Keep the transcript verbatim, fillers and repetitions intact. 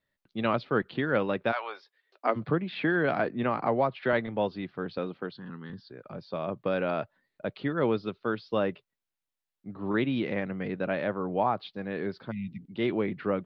You know, as for Akira, like that was, I'm pretty sure I, you know, I watched Dragon Ball Z first. That was the first anime I saw, but uh, Akira was the first like gritty anime that I ever watched, and it was kind of the gateway drug